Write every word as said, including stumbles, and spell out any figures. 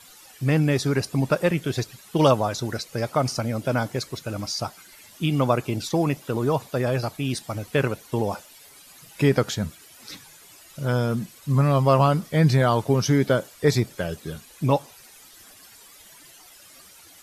menneisyydestä, mutta erityisesti tulevaisuudesta. Ja kanssani on tänään keskustelemassa Innovarkin suunnittelujohtaja Esa Piispanen. Tervetuloa. Kiitoksia. Minulla on varmaan ensin alkuun syytä esittäytyä. No.